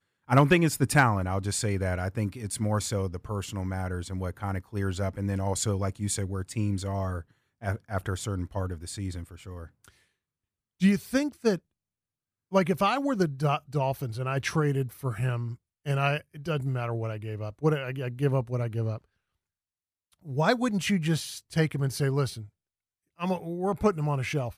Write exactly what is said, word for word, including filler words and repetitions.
I don't think it's the talent. I'll just say that. I think it's more so the personal matters and what kind of clears up. And then also, like you said, where teams are a- after a certain part of the season for sure. Do you think that, like, if I were the Do- Dolphins and I traded for him and I, it doesn't matter what I gave up, what I, I give up, what I give up, why wouldn't you just take him and say, listen, I'm a, we're putting him on a shelf.